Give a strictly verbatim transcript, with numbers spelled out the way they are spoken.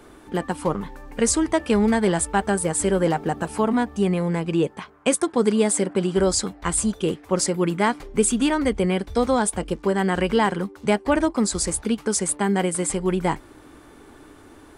Plataforma. Resulta que una de las patas de acero de la plataforma tiene una grieta. Esto podría ser peligroso, así que, por seguridad, decidieron detener todo hasta que puedan arreglarlo, de acuerdo con sus estrictos estándares de seguridad.